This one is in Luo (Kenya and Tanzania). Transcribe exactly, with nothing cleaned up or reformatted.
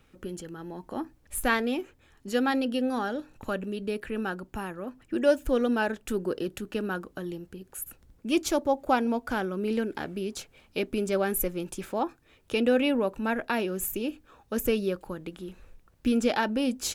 pinje mamoko. Sani, joma nigi ng'ol kod midekre mag paro yudo thuolo mar tugo e tuke mag Olympics. Gichopo kwan mokalo milion abich e pinje one seventy-four, kendo riwruok mar I O C oseyie kodgi. Pinje abich